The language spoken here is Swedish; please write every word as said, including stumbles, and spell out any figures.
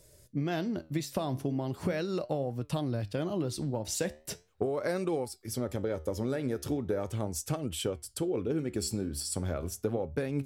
Men visst fan får man skäll av tandläkaren alldeles oavsett. Och ändå, som jag kan berätta, som länge trodde att hans tandkött tålde hur mycket snus som helst. Det var Bengt